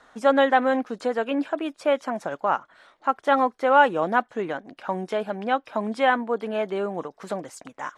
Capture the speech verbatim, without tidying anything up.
비전을 담은 구체적인 협의체 창설과 확장 억제와 연합훈련, 경제협력, 경제안보 등의 내용으로 구성됐습니다.